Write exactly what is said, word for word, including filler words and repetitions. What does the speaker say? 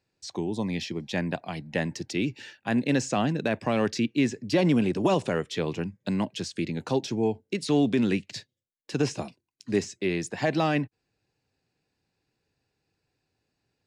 schools on the issue of gender identity, and in a sign that their priority is genuinely the welfare of children and not just feeding a culture war, it's all been leaked to The Sun. This is the headline.